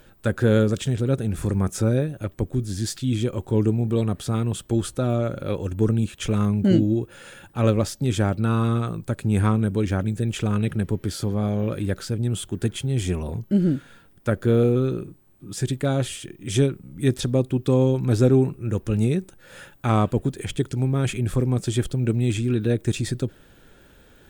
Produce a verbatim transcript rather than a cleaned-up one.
tak začneš hledat informace a pokud zjistíš, že okolo domu bylo napsáno spousta odborných článků, hmm. ale vlastně žádná ta kniha nebo žádný ten článek nepopisoval, jak se v něm skutečně žilo, hmm. tak si říkáš, že je třeba tuto mezeru doplnit a pokud ještě k tomu máš informace, že v tom domě žijí lidé, kteří si to